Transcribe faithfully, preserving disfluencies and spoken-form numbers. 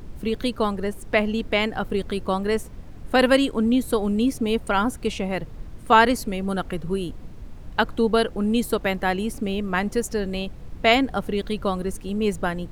अफ्रीकी कांग्रेस पहली पैन अफ्रीकी कांग्रेस फरवरी उन्नीस सौ उन्नीस में फ्रांस के शहर फारिस में मुनक़िद हुई। अक्टूबर उन्नीस सौ पैंतालीस में मैनचेस्टर ने पैन अफ्रीकी कांग्रेस की मेज़बानी